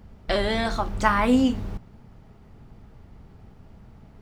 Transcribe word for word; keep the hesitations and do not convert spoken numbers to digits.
เออขอบใจ